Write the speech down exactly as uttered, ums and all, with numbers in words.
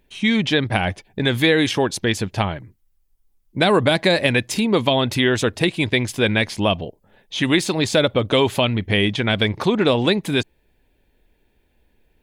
Huge impact in a very short space of time. Now Rebecca and a team of volunteers are taking things to the next level. She recently set up a GoFundMe page, and I've included a link to this